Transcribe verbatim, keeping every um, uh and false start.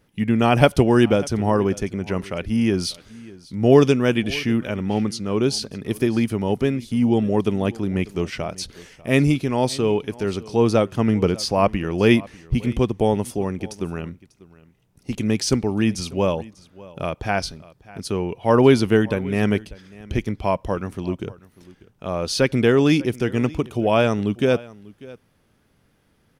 You do not have to worry about Tim Hardaway taking a jump shot. He is more than ready to shoot at a moment's notice, and if they leave him open, he will more than likely make those shots. And he can also, if there's a closeout coming but it's sloppy or late, he can put the ball on the floor and get to the rim. He can make simple reads as well, uh, passing. And so Hardaway is a very dynamic pick-and-pop partner for Luka. Uh, secondarily, if they're going to put Kawhi on Luka,